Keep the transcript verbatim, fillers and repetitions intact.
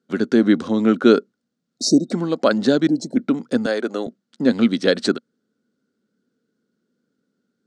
ഇവിടുത്തെ വിഭവങ്ങൾക്ക് ശരിക്കുമുള്ള പഞ്ചാബി രുചി കിട്ടും എന്നായിരുന്നു ഞങ്ങൾ വിചാരിച്ചത്.